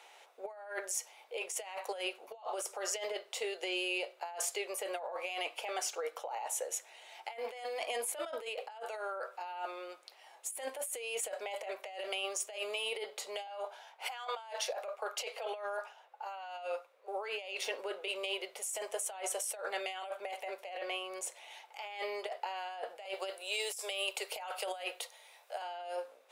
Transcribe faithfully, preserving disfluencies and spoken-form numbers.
words exactly what was presented to the uh, students in their organic chemistry classes. And then in some of the other um, syntheses of methamphetamines, they needed to know how much of a particular uh, reagent would be needed to synthesize a certain amount of methamphetamines, and uh, they would use me to calculate uh,